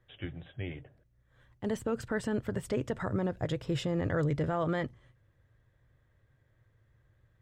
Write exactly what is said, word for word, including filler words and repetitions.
students need. And a spokesperson for the State Department of Education and Early Development